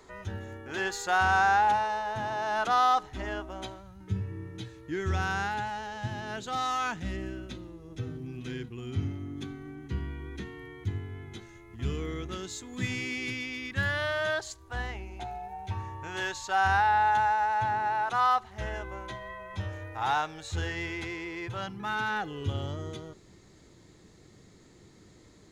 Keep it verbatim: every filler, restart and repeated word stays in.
This side of heaven, your eyes are heavenly blue. You're the sweetest thing this side of heaven. I'm saving my love.